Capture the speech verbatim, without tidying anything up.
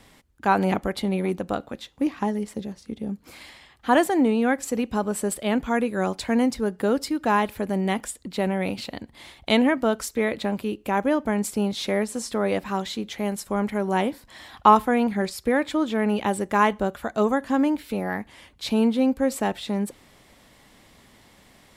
gotten the opportunity to read the book, which we highly suggest you do. How does a New York City publicist and party girl turn into a go-to guide for the next generation? In her book, Spirit Junkie, Gabrielle Bernstein shares the story of how she transformed her life, offering her spiritual journey as a guidebook for overcoming fear, changing perceptions,